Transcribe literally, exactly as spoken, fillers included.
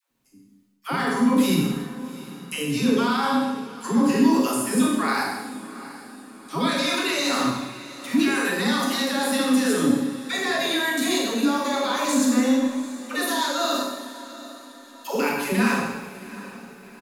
My group of people, and give my group of people a sense of pride. However they are, you trying to denounce anti-Semitism. May not be your intent, and we all got biases, man. But that's how I look. Oh, I cannot.